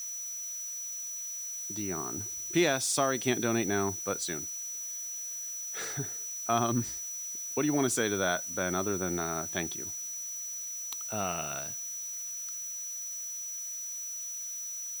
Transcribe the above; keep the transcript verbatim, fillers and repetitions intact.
Dion. P S. Sorry, can't donate now, but soon. um, what do you want to say to that, Ben, other than uh, thank you? Uh,